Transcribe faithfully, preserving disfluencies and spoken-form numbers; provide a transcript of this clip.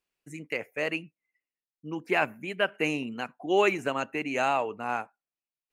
interferem no que a vida tem, na coisa material, na